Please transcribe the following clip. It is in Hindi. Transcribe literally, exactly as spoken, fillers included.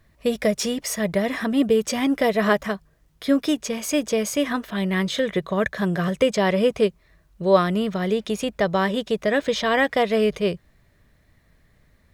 एक अजीब सा डर हमें बेचैन कर रहा था क्योंकि जैसे जैसे हम फाइनेंशियल रिकॉर्ड खंगालते जा रहे थे, वो आने वाली किसी तबाही की तरफ इशारा कर रहे थे।